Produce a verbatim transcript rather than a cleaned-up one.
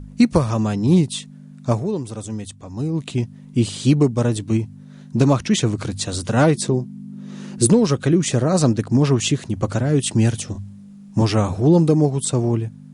і пагаманіць, агулам зразумець памылкі і хібы барацьбы, дамагчыся выкрыцця здрайцаў. Зноў жа, калі ўсе разам, дык можа ўсіх не пакараюць смерцю. Можа, агулам дамогуцца волі.